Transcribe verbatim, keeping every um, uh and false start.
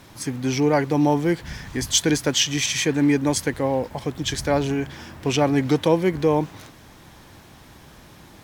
W dyżurach domowych jest czterysta trzydzieści siedem jednostek ochotniczych straży pożarnych gotowych do